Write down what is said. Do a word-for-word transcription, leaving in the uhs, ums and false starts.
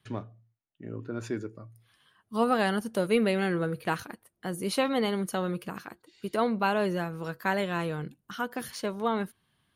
תשמע, תנסי את זה פעם. רוב הרעיונות הטובים באים לנו במקלחת. אז יושב מנהל מוצר במקלחת. פתאום בא לו איזו הברקה לרעיון. אחר כך שבוע